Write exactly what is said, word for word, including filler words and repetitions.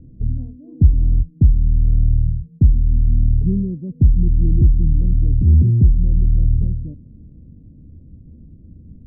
Junge, was ist mit dir los? Du Mannschaft, versuch dich mal mit ner Panzer.